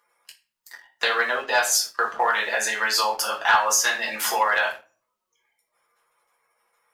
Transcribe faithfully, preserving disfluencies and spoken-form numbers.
There were no deaths reported as a result of Allison in Florida.